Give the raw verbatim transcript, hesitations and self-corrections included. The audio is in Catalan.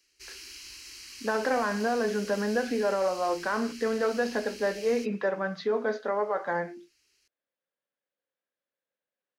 D'altra banda, l'Ajuntament de Figuerola del Camp té un lloc de secretaria i intervenció que es troba vacant.